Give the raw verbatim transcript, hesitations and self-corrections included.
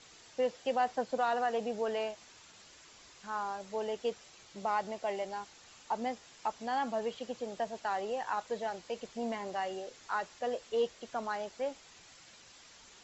फिर उसके बाद ससुराल वाले भी बोले। हाँ, बोले कि बाद में कर लेना। अब मैं अपना ना भविष्य की चिंता सता रही है। आप तो जानते हैं कितनी महंगाई है आजकल, एक की कमाई से